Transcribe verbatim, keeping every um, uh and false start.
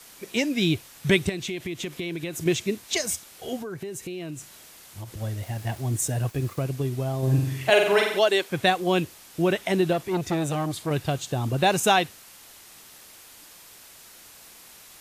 in the Big Ten championship game against Michigan, just over his hands. Oh boy, they had that one set up incredibly well, and had a great what if if that one would have ended up into his arms for a touchdown. But that aside,